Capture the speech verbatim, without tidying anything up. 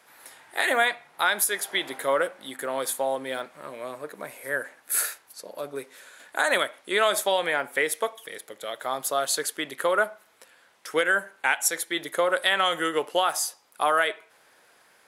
Anyway, I'm six speed Dakota. You can always follow me on, oh well, look at my hair. It's all ugly. Anyway, you can always follow me on Facebook, facebook.com slash six speed Dakota, Twitter, at six speed Dakota, and on Google plus. All right.